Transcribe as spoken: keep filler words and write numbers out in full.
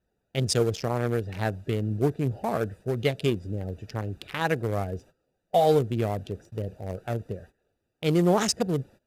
And so astronomers have been working hard for decades now to try and categorize all of the objects that are out there. And in the last couple of